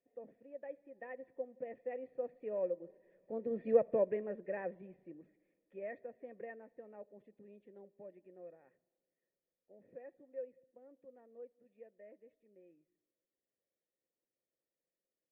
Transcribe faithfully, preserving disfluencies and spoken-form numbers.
Sofria das cidades, como preferem sociólogos, conduziu a problemas gravíssimos, que esta Assembleia Nacional Constituinte não pode ignorar. Confesso o meu espanto na noite do dia dez deste mês,